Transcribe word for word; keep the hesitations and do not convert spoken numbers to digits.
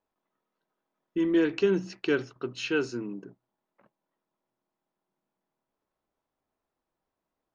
Imir kan tekker tqedcem-as-d.